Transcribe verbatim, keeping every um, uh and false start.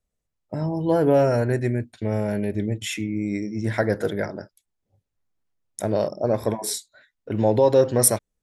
اه والله بقى، ندمت ما ندمتش، دي, دي حاجة ترجع لها. انا انا خلاص، الموضوع ده اتمسح.